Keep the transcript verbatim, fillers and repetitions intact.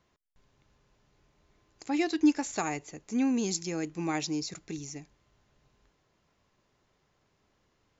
твое тут не касается ты не умеешь делать бумажные сюрпризы